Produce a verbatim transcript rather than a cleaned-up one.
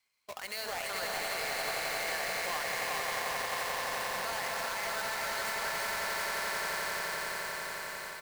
I know that from like